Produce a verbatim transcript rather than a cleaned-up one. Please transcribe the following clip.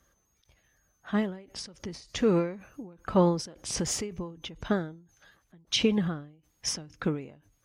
Highlights of this tour were calls at Sasebo, Japan, and Chinhae, South Korea.